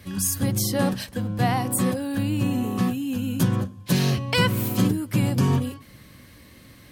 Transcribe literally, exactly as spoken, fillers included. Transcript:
Switch up the battery.